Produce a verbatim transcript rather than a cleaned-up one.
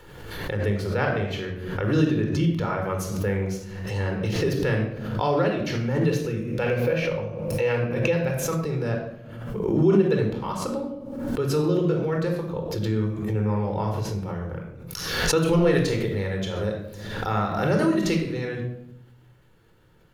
and things of that nature. I really did a deep dive on some things, and it has been already tremendously beneficial. And again, that's something that wouldn't have been impossible, but it's a little bit more difficult to do in a normal office environment. So that's one way to take advantage of it. Uh, another way to take advantage